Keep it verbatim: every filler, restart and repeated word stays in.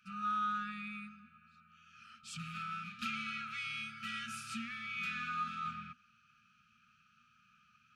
So I'm giving this to you.